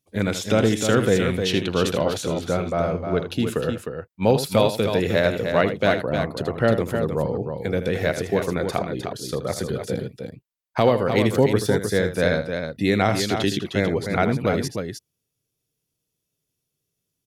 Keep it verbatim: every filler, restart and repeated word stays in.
In a study surveying chief diversity officers done by Wood Kiefer, most felt that they had the right background to prepare them for the role and that they had support from their top leaders, so that's a good thing. However, eighty-four percent said that the N I strategic plan was not in place,